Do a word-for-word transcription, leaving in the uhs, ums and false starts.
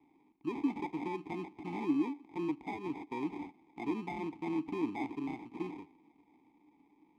This is what the word comes to you from the partner space at inbound twenty-two in Boston, Massachusetts.